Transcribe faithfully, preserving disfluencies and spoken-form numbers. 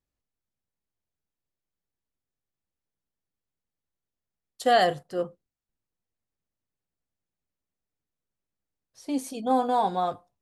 certo. Sì, sì, no, no, ma